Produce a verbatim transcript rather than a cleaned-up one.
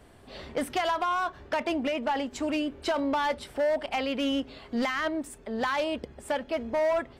इसके अलावा cutting blade वाली छुरी, चम्मच, फोक, LED lamps, light, circuit board,